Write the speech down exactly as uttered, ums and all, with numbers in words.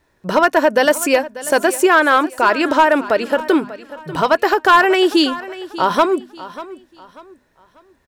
भवतः दलस्य सदस्यानां कार्यभारं परिहर्तुं भवतः कारणैः अहं